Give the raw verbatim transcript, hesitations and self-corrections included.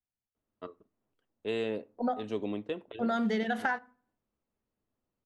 Ah. É, O, ele no- jogou muito tempo com a o gente? nome dele era Fábio.